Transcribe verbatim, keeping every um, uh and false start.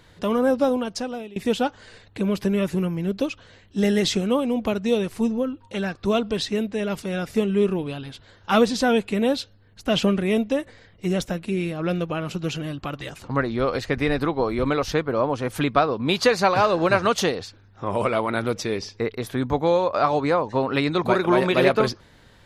Una anécdota de una charla deliciosa que hemos tenido hace unos minutos. Le lesionó en un partido de fútbol el actual presidente de la Federación, Luis Rubiales. A ver si sabes quién es. Está sonriente y ya está aquí hablando para nosotros en el partidazo. Hombre, yo es que tiene truco, yo me lo sé, pero vamos, he flipado. Michel Salgado, buenas noches. Hola, buenas noches. Eh, estoy un poco agobiado con, leyendo el currículum, vaya, Miguelito. Vaya,